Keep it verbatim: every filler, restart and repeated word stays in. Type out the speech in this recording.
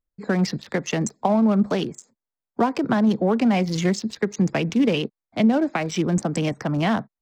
recurring subscriptions all in one place. Rocket Money organizes your subscriptions by due date and notifies you when something is coming up.